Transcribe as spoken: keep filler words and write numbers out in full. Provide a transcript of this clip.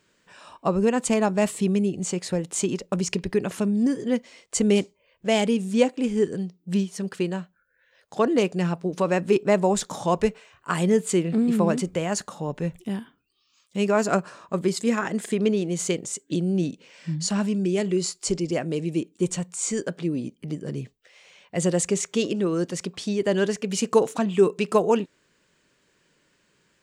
Og begynder at tale om, hvad er feminin seksualitet, og vi skal begynde at formidle til mænd, hvad er det i virkeligheden, vi som kvinder grundlæggende har brug for, hvad, hvad er vores kroppe egnet til, mm. i forhold til deres kroppe. Ja. Ikke også? Og, og hvis vi har en feminin essens indeni, mm. så har vi mere lyst til det der med, at vi ved, det tager tid at blive liderlig. Altså der skal ske noget, der skal pige, der er noget, der skal, vi skal gå fra, vi går